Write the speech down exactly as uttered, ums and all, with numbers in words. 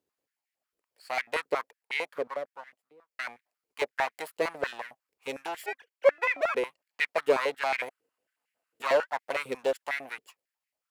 ਸਾਡੇ ਤੱਕ ਇਹ ਖਬਰਾਂ ਪਹੁੰਚਦੀਆਂ ਹਨ ਕਿ ਪਾਕਿਸਤਾਨ ਵੱਲੋਂ ਹਿੰਦੂ ਸਿੱਖ ਤੇ ਭਜਾਏ ਜਾ ਰਹੇ ਜਾਓ ਆਪਣੇ ਹਿੰਦੁਸਤਾਨ ਵਿੱਚ।